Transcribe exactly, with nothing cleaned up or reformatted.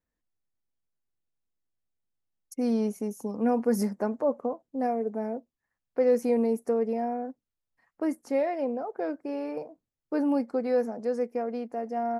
Sí, sí, sí. No, pues yo tampoco, la verdad. Pero sí una historia, pues chévere, ¿no? Creo que, pues muy curiosa. Yo sé que ahorita ya